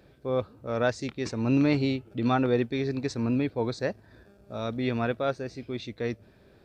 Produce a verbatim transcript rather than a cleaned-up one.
राशि के संबंध में ही, डिमांड वेरिफिकेशन के संबंध में ही फोकस है। अभी हमारे पास ऐसी कोई शिकायत